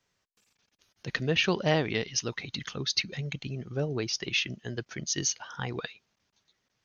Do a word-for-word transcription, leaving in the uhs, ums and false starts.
The commercial area is located close to Engadine railway station and the Princes Highway.